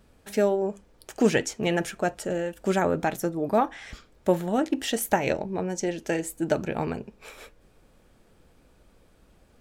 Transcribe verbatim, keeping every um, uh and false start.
potrafią wkurzyć. Mnie na przykład wkurzały bardzo długo. Powoli przestają. Mam nadzieję, że to jest dobry omen.